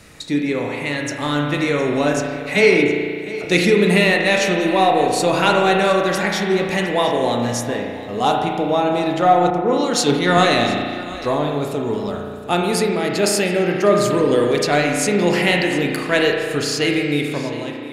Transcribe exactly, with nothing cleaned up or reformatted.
Studio hands-on video was, hey, the human hand naturally wobbles, so how do I know there's actually a pen wobble on this thing? A lot of people wanted me to draw with the ruler, so here I am, drawing with the ruler. I'm using my Just Say No to Drugs ruler, which I single-handedly credit for saving me from a life.